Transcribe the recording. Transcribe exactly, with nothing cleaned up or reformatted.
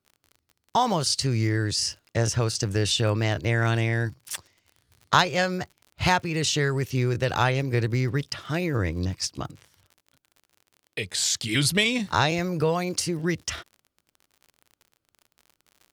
almost two years as host of this show, Matt and Air on Air. I am happy to share with you that I am going to be retiring next month. Excuse me? I am going to retire.